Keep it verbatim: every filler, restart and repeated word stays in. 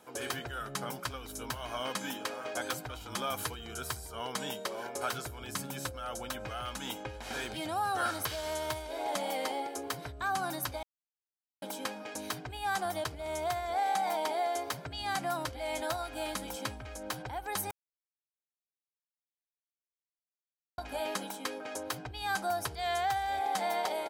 Baby girl, come close, feel my heartbeat. I got special love for you, this is on me. I just wanna see you smile when you by me. Baby, you know I girl. wanna stay, I wanna stay with you. Me, I know they play, me, I don't play no games with you. Every single okay with you, me, I go stay.